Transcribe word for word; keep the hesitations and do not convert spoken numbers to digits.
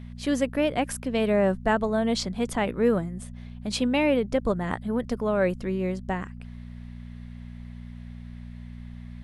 She was a great excavator of Babylonish and Hittite ruins, and she married a diplomat who went to glory three years back.